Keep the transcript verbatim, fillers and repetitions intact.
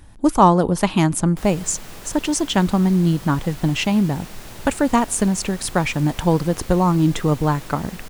Withal it was a handsome face, such as a gentleman need not have been ashamed of, but for that sinister expression that told of its belonging to a blackguard.